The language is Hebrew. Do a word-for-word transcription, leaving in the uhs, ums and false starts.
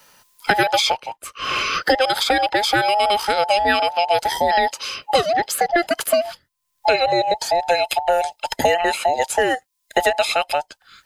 אבל בשקט, כדי לחשוב מפה שהעניינים החרדים יעלו ברות אחרונות, אז מבסוט מהתקציב. היה מאוד מבסוט, היה קיבל את כל מה שהוא רוצה, אבל בשקט.